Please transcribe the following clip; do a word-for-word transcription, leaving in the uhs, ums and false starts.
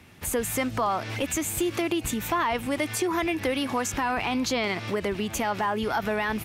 So simple. It's a C thirty T five with a two hundred thirty horsepower engine with a retail value of around